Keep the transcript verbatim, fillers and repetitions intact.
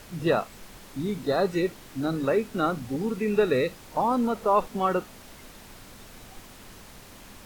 ದ್ಯಾ, ಈ ಗ್ಯಾಜೆಟ್ ನನ್ ಲೈಟ್ನ ದೂರದಿಂದಲೇ ಆನ್ ಮತ್ ಆಫ್ ಮಾಡುತ್ತೆ.